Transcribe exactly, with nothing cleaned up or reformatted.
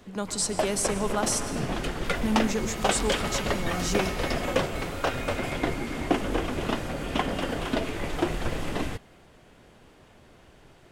Jedno, co se děje s jeho vlastí. Nemůže už poslouchat všechny lži.